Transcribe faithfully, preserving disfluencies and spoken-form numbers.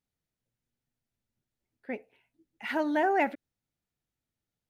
Great. Hello, every